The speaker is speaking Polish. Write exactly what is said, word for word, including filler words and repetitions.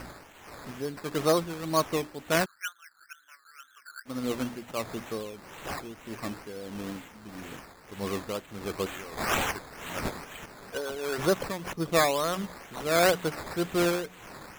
Więc okazało się, że ma to potencjał, no będę miał więcej czasu, to słucham się, to może zdradźmy, że chodzi o... Zresztą słyszałem, że te skrzypy